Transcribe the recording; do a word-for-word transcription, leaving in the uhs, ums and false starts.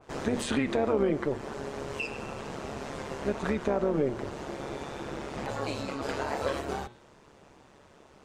Dit is Rita de winkel. Dit is Rita de winkel.